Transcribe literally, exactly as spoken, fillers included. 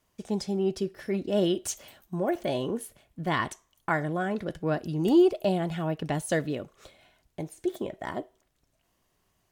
to continue to create more things that are aligned with what you need and how I can best serve you. And speaking of that,